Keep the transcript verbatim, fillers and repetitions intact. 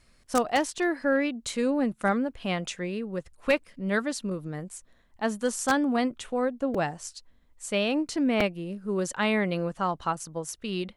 So Esther hurried to and from the pantry with quick, nervous movements as the sun went toward the west, saying to Maggie, who was ironing with all possible speed,